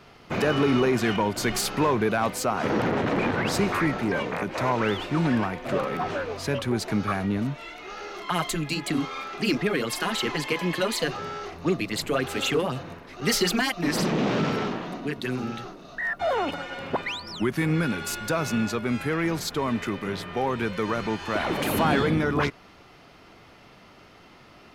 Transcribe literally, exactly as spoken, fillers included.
Deadly laser bolts exploded outside. C three P O, the taller, human-like droid, said to his companion, R two D two, the Imperial starship is getting closer. We'll be destroyed for sure. This is madness. We're doomed. Within minutes, dozens of Imperial stormtroopers boarded the rebel craft, firing their lasers.